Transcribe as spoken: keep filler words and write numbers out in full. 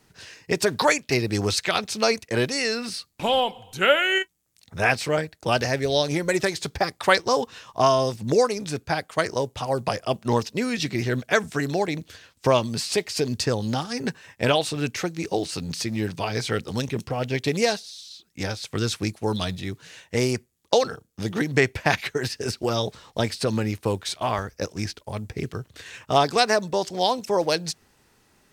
It's a great day to be a Wisconsinite, and it is Hump Day. That's right. Glad to have you along here. Many thanks to Pat Kreitlow of Mornings with Pat Kreitlow, powered by Up North News. You can hear him every morning from six until nine, and also to Trygve Olsen, Senior Advisor at the Lincoln Project. And yes, yes, for this week, we'll remind you, a owner of the Green Bay Packers as well, like so many folks are, at least on paper. Uh, glad to have them both along for a Wednesday.